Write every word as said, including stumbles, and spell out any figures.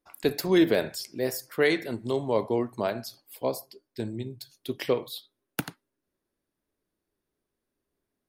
The two events, less trade and no more gold mines, forced the mint to close.